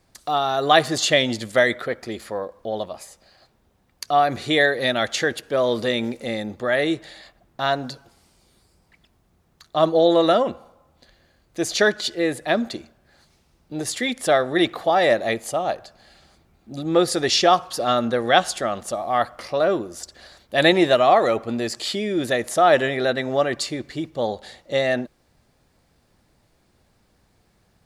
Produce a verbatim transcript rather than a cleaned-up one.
Uh, life has changed very quickly for all of us. I'm here in our church building in Bray, and I'm all alone. This church is empty, and the streets are really quiet outside. Most of the shops and the restaurants are, are closed, and any that are open, there's queues outside, only letting one or two people in.